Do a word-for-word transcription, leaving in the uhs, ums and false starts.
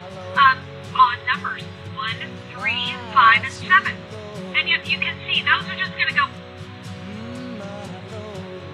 um, odd numbers, one, three, five, and seven. And you, you can see those are just going to go